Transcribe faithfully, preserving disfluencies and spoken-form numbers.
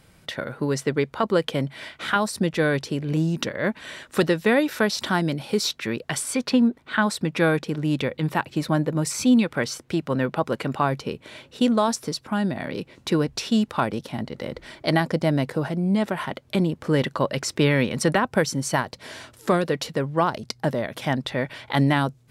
who was the Republican House Majority Leader. For the very first time in history, a sitting House Majority Leader, in fact, he's one of the most senior pers- people in the Republican Party, he lost his primary to a Tea Party candidate, an academic who had never had any political experience. So that person sat further to the right of Eric Cantor, and now